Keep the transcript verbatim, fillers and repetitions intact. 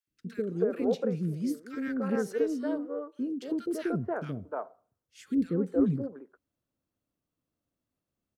de rup recidivist care agresează un cetățean. Da. Și uite, public.